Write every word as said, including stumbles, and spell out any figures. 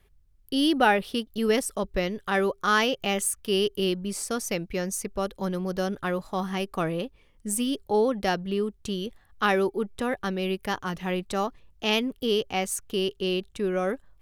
ই বাৰ্ষিক U S open আৰু I S কে এ বিশ্ব চেম্পিয়নশ্বিপত অনুমোদন আৰু সহায় কৰে যি অ' ডব্লিউ টি আৰু উত্তৰ আমেৰিকা আধাৰিত N A S K A ট্যুৰৰ